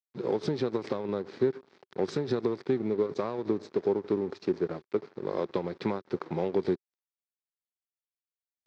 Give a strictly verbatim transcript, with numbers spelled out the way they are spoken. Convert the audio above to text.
улсын шалгалт авна гэхээр улсын шалгалтыг нөгөө заавал үздэг гурав дөрвөн хичээлээр авдаг. Одоо математик, монгол